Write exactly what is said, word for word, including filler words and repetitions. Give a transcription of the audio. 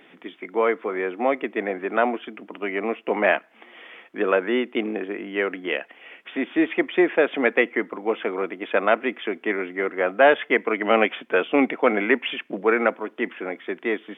τη μυστικό εφοδιασμό και την ενδυνάμωση του πρωτογενούς τομέα, δηλαδή την γεωργία. Στη σύσκεψη θα συμμετέχει ο Υπουργός Αγροτικής Ανάπτυξης, ο κ. Γεωργαντάς, και προκειμένου να εξεταστούν τυχόν ελλείψεις που μπορεί να προκύψουν εξαιτίας της